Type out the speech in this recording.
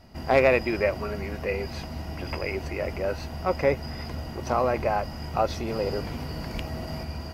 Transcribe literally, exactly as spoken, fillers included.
I gotta do that one of these days. Just lazy, I guess. Okay, that's all I got. I'll see you later.